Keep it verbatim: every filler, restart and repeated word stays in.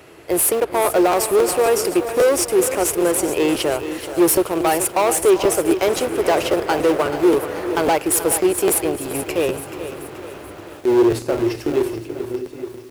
And Singapore allows Rolls-Royce to be close to its customers in Asia. It also combines all stages of the engine production under one roof, unlike its facilities in the U K. We will establish two different capabilities.